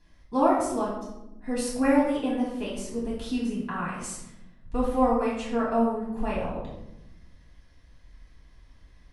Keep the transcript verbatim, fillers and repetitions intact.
Lawrence looked her squarely in the face with accusing eyes, before which her own quailed.